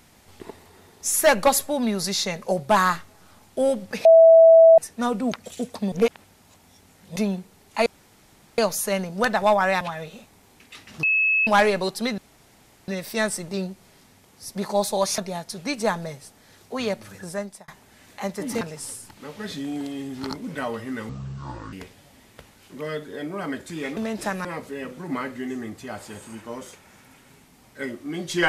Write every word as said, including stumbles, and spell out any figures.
Say gospel musician or bar or now do uknu ding I send him whether what worry worry worry about me the fiancé ding because all shut there to D J Mess oh yeah presenter entertainers my question would our him God and what I'm a tea and mental now for a broom I dream in tears because eh minchia